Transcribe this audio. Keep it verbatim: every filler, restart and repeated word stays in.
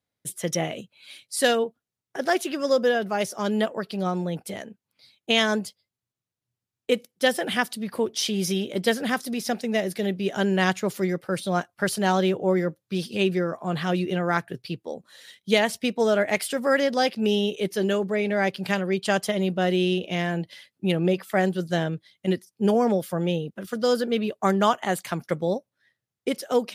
today. So I'd like to give a little bit of advice on networking on LinkedIn. And it doesn't have to be, quote, cheesy. It doesn't have to be something that is going to be unnatural for your personal personality or your behavior on how you interact with people. Yes, people that are extroverted like me, it's a no-brainer. I can kind of reach out to anybody and, you know, make friends with them. And it's normal for me. But for those that maybe are not as comfortable, it's okay